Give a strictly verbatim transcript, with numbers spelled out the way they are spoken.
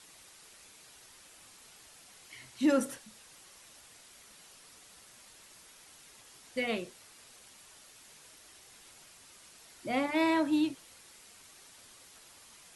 Justo. Sei. É horrível.